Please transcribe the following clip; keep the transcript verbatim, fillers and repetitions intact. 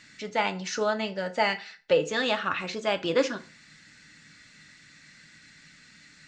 是在你说那个在北京也好，还是在别的城